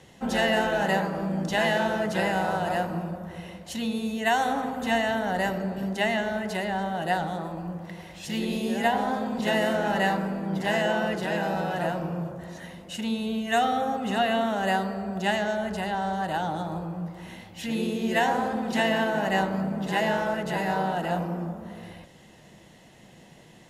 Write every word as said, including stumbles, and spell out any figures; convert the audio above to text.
Jaya Ram, Jaya Jaya Ram, Shri Ram Jaya Ram, Jaya Jaya Ram, Shri Ram Jaya Ram, Jaya Jaya Ram, Shri Ram Jaya Ram, Jaya Jaya Ram, Shri Ram Jaya Ram, Jaya Jaya Ram.